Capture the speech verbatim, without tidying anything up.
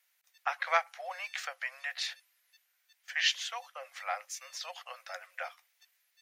Aquaponik verbindet Fischzucht und Pflanzenzucht unter einem Dach.